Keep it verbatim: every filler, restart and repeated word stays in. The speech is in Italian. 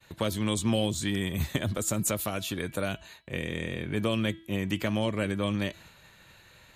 quasi un'osmosi abbastanza facile tra eh, le donne eh, di Camorra e le donne